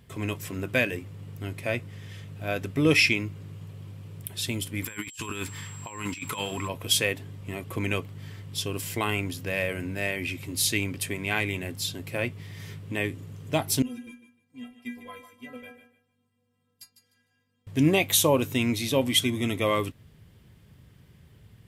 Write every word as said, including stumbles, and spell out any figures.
coming up from the belly. Okay, uh, the blushing seems to be very sort of orangey gold, like I said, you know, coming up, sort of flames there and there, as you can see in between the alien heads. Okay, now that's another, you know, giveaway for yellow pepper. The next side of things is obviously we're going to go over